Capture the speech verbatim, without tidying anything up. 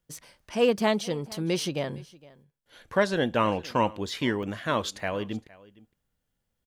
Pay attention to Michigan. President Donald Trump was here when the House tallied